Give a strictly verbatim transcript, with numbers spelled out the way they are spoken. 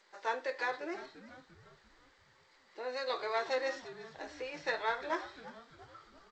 bastante carne. Entonces lo que va a hacer es así cerrarla